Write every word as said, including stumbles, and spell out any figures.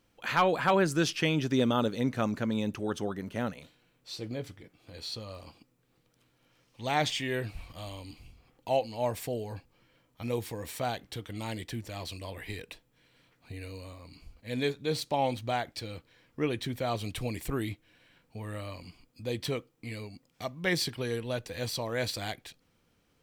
How how has this changed the amount of income coming in towards Oregon County? Significant. It's uh, last year, um, Alton R four, I know for a fact, took a ninety-two thousand dollars hit. You know, um, and this, this spawns back to really two thousand twenty-three, where um, they took, you know, basically let the S R S Act